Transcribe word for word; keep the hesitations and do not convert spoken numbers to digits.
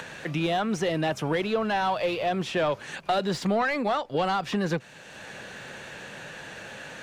D Ms, and that's Radio Now A M show. Uh, this morning, well, one option is a